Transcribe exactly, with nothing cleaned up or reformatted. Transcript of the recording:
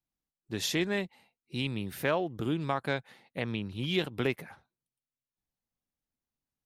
De sinne hie myn fel brún makke en myn hier blikke.